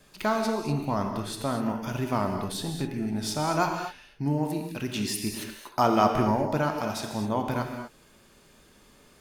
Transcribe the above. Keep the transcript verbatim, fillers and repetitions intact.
caso in quanto stanno arrivando sempre più in sala nuovi registi, alla prima opera, alla seconda opera.